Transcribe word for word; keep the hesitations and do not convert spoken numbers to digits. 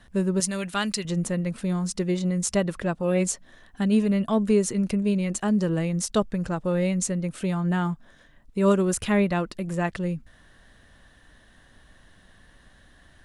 though there was no advantage in sending Fillon's division instead of Claparède's, and even an obvious inconvenience and delay in stopping Claparède and sending Friant now. The order was carried out exactly.